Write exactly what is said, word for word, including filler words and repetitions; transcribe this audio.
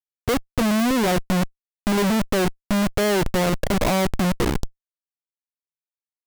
This community license may be for all countries.